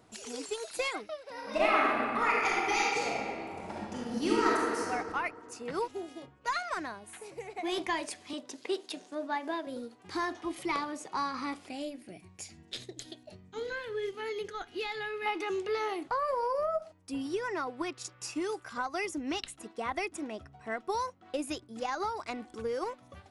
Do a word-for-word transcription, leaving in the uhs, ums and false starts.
Painting too. There, art adventure. Do you want to explore art too? Vámonos. We're going to paint a picture for my mummy. Purple flowers are her favourite. Oh no, we've only got yellow, red and blue. Oh! Do you know which two colors mix together to make purple? Is it yellow and blue?